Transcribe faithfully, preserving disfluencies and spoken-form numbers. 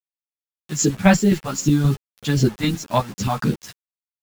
It's impressive but still just a dint on the target.